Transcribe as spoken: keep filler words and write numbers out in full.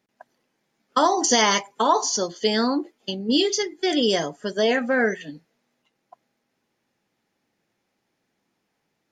Balzac also filmed a music video for their version.